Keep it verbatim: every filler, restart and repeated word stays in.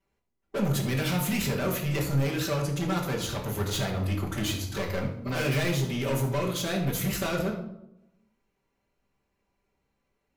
We moeten minder gaan vliegen. Daar hoef je niet echt een hele grote klimaatwetenschapper voor te zijn om die conclusie te trekken. Maar reizen die overbodig zijn met vliegtuigen.